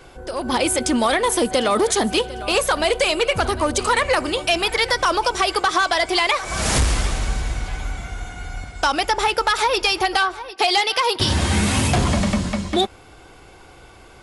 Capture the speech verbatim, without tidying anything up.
तो भाई सेठी मरण सहित लड़ुचंती ए समय तो एमिति कथा कहूची खराब लागुनी एमिति तो तुमको भाई को बाहा बार थिला ना तमे तो भाई को बाहा ही जाई थंदा हेलोनी काहे की